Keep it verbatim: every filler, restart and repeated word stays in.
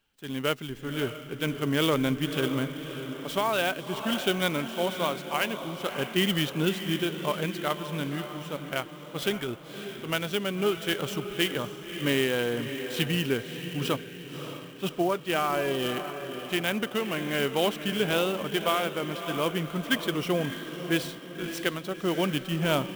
til, i hvert fald ifølge den premierløjtnant, vi talte med. Og svaret er, at det skyldes simpelthen, at forsvarets egne busser er delvist nedslidte, og anskaffelsen af nye busser er forsinket. Så man er simpelthen nødt til at supplere med øh, civile busser. Så spurgte jeg øh, til en anden bekymring, øh, vores kilde havde, og det var, hvad man stiller op i en konfliktsituation. Hvis skal man så køre rundt i de her